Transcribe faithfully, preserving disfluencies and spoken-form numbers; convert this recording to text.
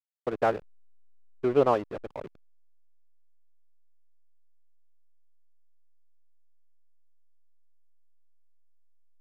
或者家人，就热闹一些会好一点。